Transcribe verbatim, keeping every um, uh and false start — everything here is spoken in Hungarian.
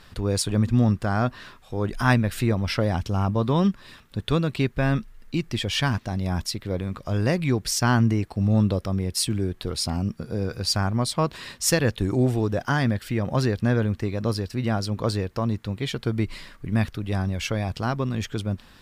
ez, hogy amit mondtál, hogy állj meg fiam a saját lábadon, hogy tulajdonképpen itt is a sátán játszik velünk. A legjobb szándékú mondat, ami egy szülőtől szán, ö, származhat, szerető, óvó, de állj meg fiam, azért nevelünk téged, azért vigyázunk, azért tanítunk, és a többi, hogy meg tudj állni a saját lábadon, és közben